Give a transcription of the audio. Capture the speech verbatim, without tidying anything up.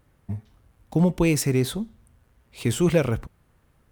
¿Cómo puede ser eso? Jesús le respondió: